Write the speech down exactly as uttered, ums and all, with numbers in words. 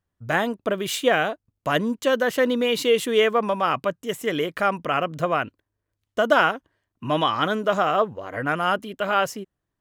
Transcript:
Bank प्रविश्य पञ्चदश निमेषेषु एव मम अपत्यस्य लेखां प्रारब्धवान्, तदा मम आनन्दः वर्णनातीतः आसीत्।